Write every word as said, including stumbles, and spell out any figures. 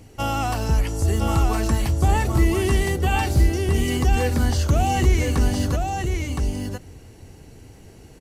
Sem mágoas nem partidas, eterna escolha.